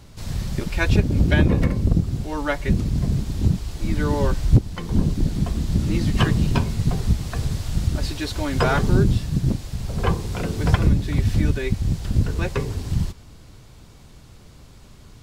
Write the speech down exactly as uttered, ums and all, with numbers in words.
You'll catch it and bend it, or wreck it. Either or. These are tricky. I suggest going backwards with them until you feel they click.